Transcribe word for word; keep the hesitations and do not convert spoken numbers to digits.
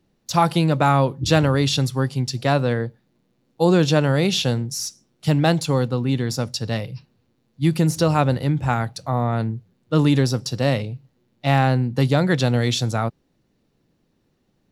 talking about generations working together, older generations can mentor the leaders of today. You can still have an impact on the leaders of today, and the younger generations out